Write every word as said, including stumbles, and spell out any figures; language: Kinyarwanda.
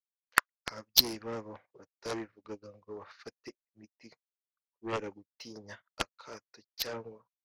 ababyeyi babo batabivugaga ngo bafate imiti kubera gutinya akato cyangwa